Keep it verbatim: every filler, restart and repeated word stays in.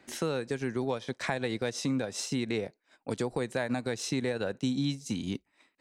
次就是如果是开了一个新的系列，我就会在那个系列的第一集